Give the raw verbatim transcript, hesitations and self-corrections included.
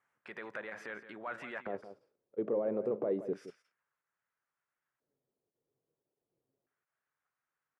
¿Qué te gustaría hacer igual si viajas? Y probar en otros países.